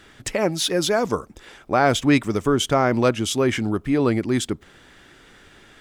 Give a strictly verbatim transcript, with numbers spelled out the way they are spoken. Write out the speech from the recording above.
tense as ever. Last week, for the first time, legislation repealing at least a